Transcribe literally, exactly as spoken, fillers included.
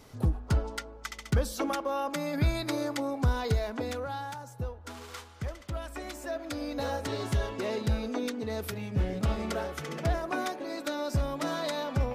Mesuma ba mi hini mu ma ye me rasto. Emprasi sem ni na ye yini ni free me.